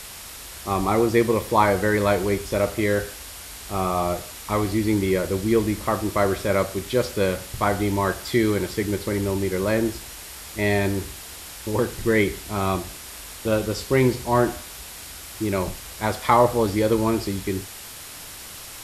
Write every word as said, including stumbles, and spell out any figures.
Um, I was able to fly a very lightweight setup here. Uh, I was using the, uh, the Wieldy carbon fiber setup with just a five D Mark two and a Sigma twenty millimeter lens, and it worked great. Um, the, the springs aren't, you know, as powerful as the other ones, so you can